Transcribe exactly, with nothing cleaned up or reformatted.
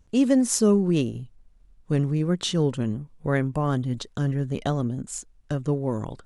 Even so we, when we were children, were in bondage under the elements of the world.